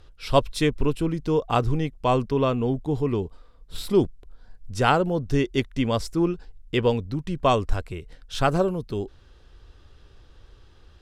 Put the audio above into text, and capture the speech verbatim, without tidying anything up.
সবচেয়ে প্রচলিত আধুনিক পালতোলা নৌকা হল স্লুপ, যার মধ্যে একটি মাস্তুল এবং দুটি পাল থাকে, সাধারণত।